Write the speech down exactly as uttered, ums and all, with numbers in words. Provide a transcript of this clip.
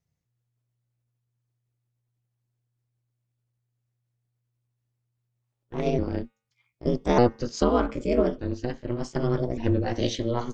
ايوه، انت بتتصور كتير وانت مسافر مثلا، ولا بتحب بقى تعيش اللحظة